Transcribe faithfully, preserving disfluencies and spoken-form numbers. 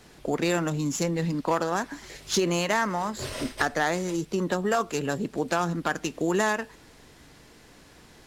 ocurrieron los incendios en Córdoba, generamos a través de distintos bloques, los diputados en particular,